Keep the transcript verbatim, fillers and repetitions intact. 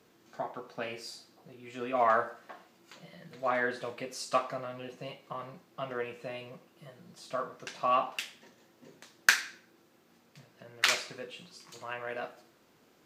proper place. They usually are. And the wires don't get stuck on under, th on, under anything. And start with the top. And the rest of it should just line right up.